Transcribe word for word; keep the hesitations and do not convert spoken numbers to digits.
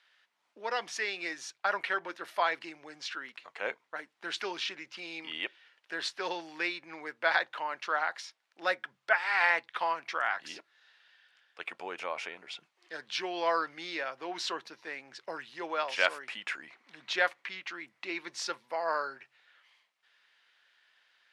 What I'm saying is, I don't care about their five-game win streak. Okay. Right? They're still a shitty team. Yep. They're still laden with bad contracts. Like, bad contracts. Yep. Like your boy Josh Anderson. Yeah, Joel Armia, those sorts of things. Or Yoel, Jeff sorry. Petrie. Jeff Petrie, David Savard.